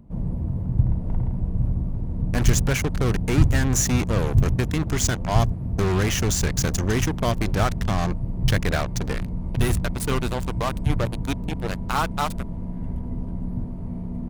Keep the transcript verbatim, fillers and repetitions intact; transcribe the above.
Enter special code A N C O for fifteen percent off the Ratio six. That's ratio coffee dot com. Check it out today. Today's episode is also brought to you by the good people at Ad Astra.